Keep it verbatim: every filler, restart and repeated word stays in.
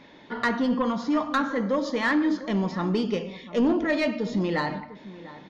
a quien conoció hace doce años en Mozambique, en un proyecto similar.